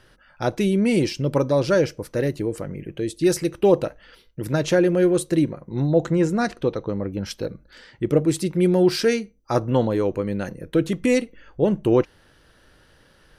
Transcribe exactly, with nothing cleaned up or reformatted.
А ты имеешь, но продолжаешь повторять его фамилию. То есть, если кто-то в начале моего стрима мог не знать, кто такой Моргенштерн, и пропустить мимо ушей одно мое упоминание, то теперь он точно